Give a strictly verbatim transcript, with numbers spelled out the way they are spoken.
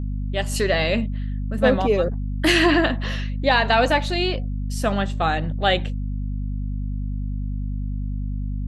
yesterday with so my mom. Cute. Yeah, that was actually so much fun. Like